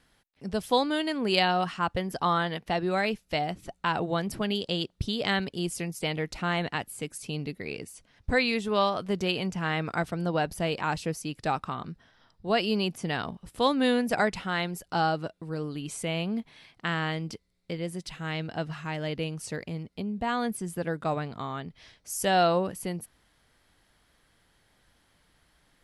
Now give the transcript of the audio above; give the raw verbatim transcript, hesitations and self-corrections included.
The full moon in Leo happens on February fifth at one twenty-eight p.m. Eastern Standard Time at sixteen degrees. Per usual, the date and time are from the website astroseek dot com. What you need to know. Full moons are times of releasing, and it is a time of highlighting certain imbalances that are going on. So since